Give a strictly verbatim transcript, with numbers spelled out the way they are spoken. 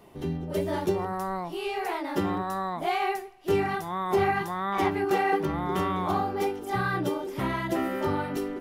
With a here and a there, here a, there a, everywhere a. Old MacDonald had a farm.